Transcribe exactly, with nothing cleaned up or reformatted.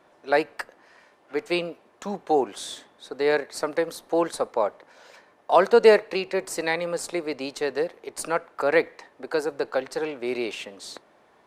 like between two poles. So, they are sometimes poles apart. Although they are treated synonymously with each other, it is not correct because of the cultural variations.